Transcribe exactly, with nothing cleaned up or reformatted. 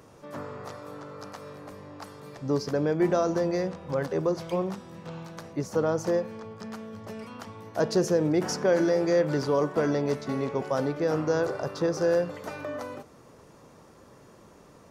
दूसरे में भी डाल देंगे वन टेबलस्पून। इस तरह से अच्छे से मिक्स कर लेंगे, डिज़ोल्व कर लेंगे चीनी को पानी के अंदर अच्छे से।